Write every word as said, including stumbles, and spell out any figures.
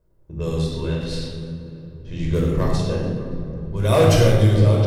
those glyphs. Should you go to CrossFit? What I would try to do is I would